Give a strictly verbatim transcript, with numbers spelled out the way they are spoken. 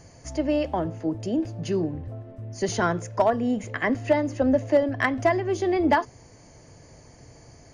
passed away on fourteenth June. Sushant's colleagues and friends from the film and television industry